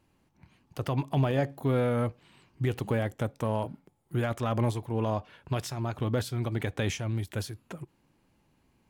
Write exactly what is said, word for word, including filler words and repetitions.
Tehát amelyek birtokolják, tehát a, általában azokról a nagy számákról beszélünk, amiket te is említesz itt.